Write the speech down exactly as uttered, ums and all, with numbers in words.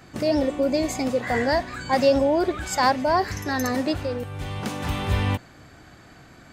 எங்களுக்கு உதவி செஞ்சுருக்காங்க. அது எங்கள் ஊர் சார்பாக நான் நன்றி தெரிவிக்கிறேன்.